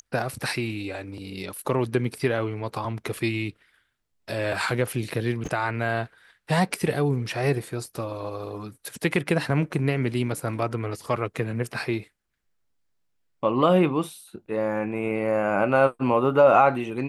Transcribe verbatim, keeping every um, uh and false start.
لا، افتحي يعني افكار قدامي كتير قوي، مطعم، كافيه، آه حاجه في الكارير بتاعنا. في حاجات كتير قوي، مش عارف يا اسطى. تفتكر كده احنا ممكن نعمل ايه مثلا بعد ما نتخرج؟ كده نفتح ايه؟ والله بص يعني، انا الموضوع ده قاعد يشغلني